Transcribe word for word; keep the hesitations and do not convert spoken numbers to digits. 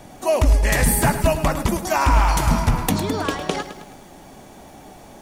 Com essa tropa do Cuca.